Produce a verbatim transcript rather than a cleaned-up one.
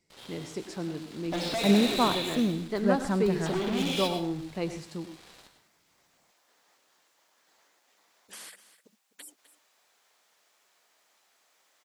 six hundred meters. And you thought, hmm, there must come be to her. Some long places to.